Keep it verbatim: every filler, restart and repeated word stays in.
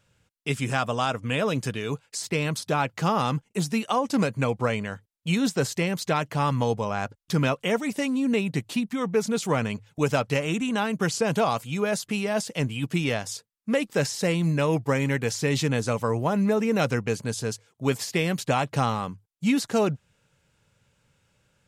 If you have a lot of mailing to do, Stamps dot com is the ultimate no-brainer. Use the Stamps dot com mobile app to mail everything you need to keep your business running with up to eighty-nine percent off U S P S and U P S. Make the same no-brainer decision as over one million other businesses with Stamps dot com. Use code